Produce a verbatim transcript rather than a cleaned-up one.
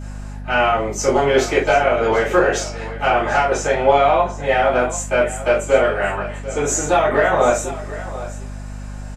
Um, so let me just get that out of the way first. Um, how to sing well, yeah, that's that's that's better grammar. So this is not a grammar lesson.